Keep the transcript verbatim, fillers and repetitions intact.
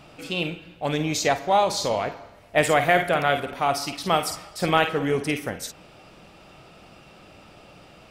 him on the New South Wales side, as I have done over the past six months, to make a real difference.